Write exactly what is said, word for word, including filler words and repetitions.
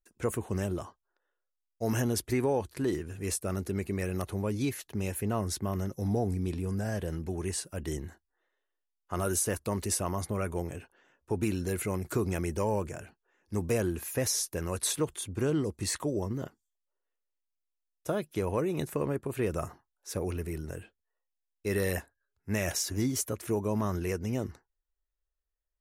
professionella. Om hennes privatliv visste han inte mycket mer än att hon var gift med finansmannen och mångmiljonären Boris Ardin. Han hade sett dem tillsammans några gånger, på bilder från kungamiddagar, Nobelfesten och ett slottsbröllop i Skåne. Tack, jag har inget för mig på fredag, sa Olle Wilner. Är det näsvist att fråga om anledningen?